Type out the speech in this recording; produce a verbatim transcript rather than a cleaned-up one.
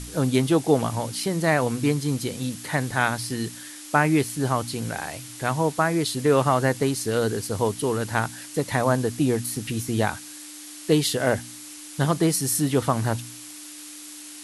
嗯研究过嘛，吼，现在我们边境检疫看它是八月四号进来，然后八月十六号在 day 十二的时候做了它在台湾的第二次 P C R，day 十二，然后 day 十四就放它